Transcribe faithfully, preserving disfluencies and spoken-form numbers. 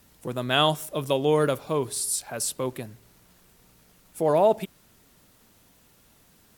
For the mouth of the Lord of hosts has spoken. For all people